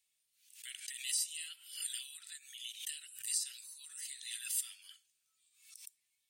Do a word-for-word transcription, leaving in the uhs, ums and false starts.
Pertenecía a la Orden Militar de San Jorge de Alfama.